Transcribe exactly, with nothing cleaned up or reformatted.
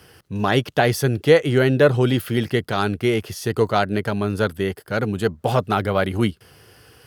Mike Tyson کے ایونڈر Holi field کے کان کے ایک حصے کو کاٹنے کا منظر دیکھ کر مجھے بہت ناگواری ہوئی۔